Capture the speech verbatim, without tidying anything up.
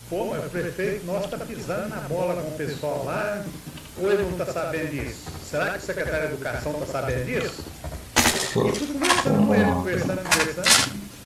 Pô, mas o prefeito nosso está pisando na bola com o pessoal lá, ou ele não está sabendo disso? Será que o secretário de Educação está sabendo disso? E tudo conversando com ele, conversando, conversando.